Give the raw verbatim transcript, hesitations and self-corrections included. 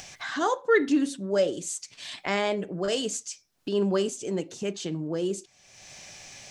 help reduce waste, and waste being waste in the kitchen, waste